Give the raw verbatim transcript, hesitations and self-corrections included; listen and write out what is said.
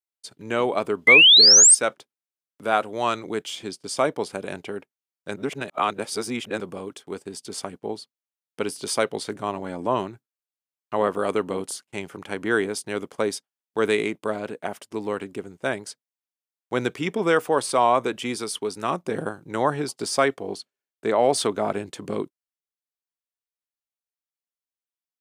no other boat there except that one which his disciples had entered. And there's no in the boat with his disciples, but his disciples had gone away alone. However, other boats came from Tiberias, near the place where they ate bread after the Lord had given thanks. When the people therefore saw that Jesus was not there, nor his disciples, they also got into boats